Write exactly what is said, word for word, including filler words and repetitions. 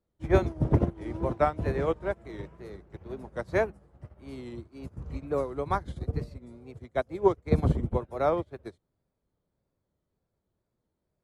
importante de otras que, este, que tuvimos que hacer y, y, y lo, lo más este, significativo es que hemos incorporado setecientos